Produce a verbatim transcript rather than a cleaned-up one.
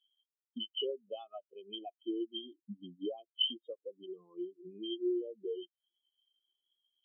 Il che dava tremila piedi di ghiacci sopra di noi, mille dei